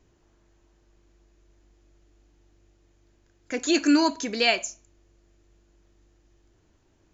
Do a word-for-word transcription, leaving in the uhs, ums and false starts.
какие кнопки блять